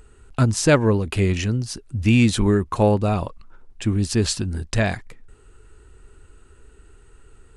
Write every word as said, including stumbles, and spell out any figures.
On several occasions, these were called out to resist an attack.